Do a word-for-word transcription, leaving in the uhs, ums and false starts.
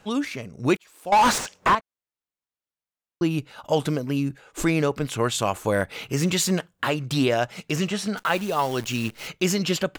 solution, which FOSS actually ultimately free and open source software isn't just an idea, isn't just an ideology, isn't just a